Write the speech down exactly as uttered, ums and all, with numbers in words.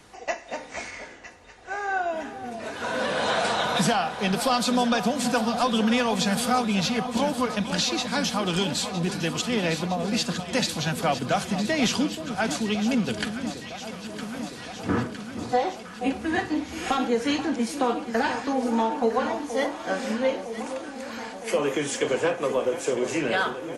Ja, in de Vlaamse Man bij het Hond vertelt een oudere meneer over zijn vrouw die een zeer proper en precies huishouden runt. Om dit te demonstreren heeft de man een listige test voor zijn vrouw bedacht. Het idee is goed, de uitvoering minder. Die putten van die zetel die staat recht over mijn gehoord. Dat is leuk. Zal ik eens bezetten wat het zo zien is? Ja.